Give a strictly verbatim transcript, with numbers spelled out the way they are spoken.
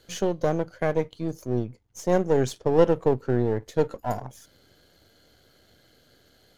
Social Democratic Youth League, Sandler's political career took off.